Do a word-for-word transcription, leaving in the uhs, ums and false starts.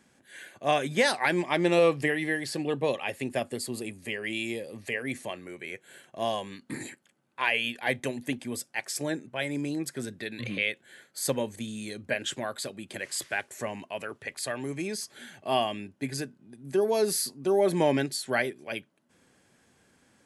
Uh, yeah, I'm I'm in a very, very similar boat. I think that this was a very, very fun movie. Um, I I don't think it was excellent by any means, because it didn't mm-hmm. hit some of the benchmarks that we can expect from other Pixar movies. Um, because it there was there was moments, right? Like